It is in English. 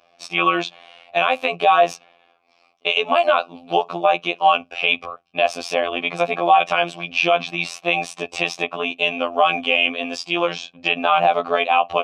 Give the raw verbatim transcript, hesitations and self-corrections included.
Steelers. And I think, guys, it might not look like it on paper necessarily, because I think a lot of times we judge these things statistically in the run game, and the Steelers did not have a great output